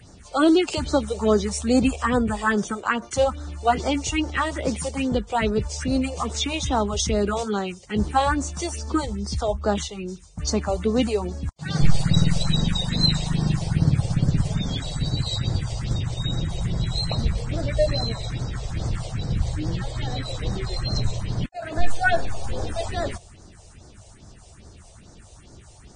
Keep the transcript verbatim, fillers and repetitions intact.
Early clips of the gorgeous lady and the handsome actor while entering and exiting the private screening of Shershaah were shared online, and fans just couldn't stop gushing. Check out the video.